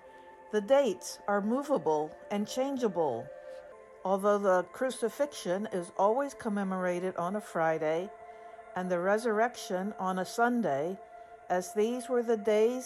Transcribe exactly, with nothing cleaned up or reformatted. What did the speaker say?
The dates are movable and changeable. Although the crucifixion is always commemorated on a Friday and the resurrection on a Sunday, as these were the days